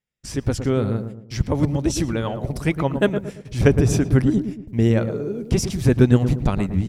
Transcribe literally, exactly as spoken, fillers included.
C'est parce que, euh, je ne vais pas vous demander si vous l'avez rencontré quand même, je vais être assez poli, mais euh, qu'est-ce qui vous a donné envie de parler de lui ?